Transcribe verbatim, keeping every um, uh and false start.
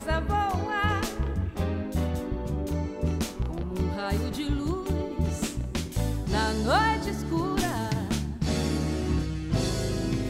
Voa como um raio de luz na noite escura.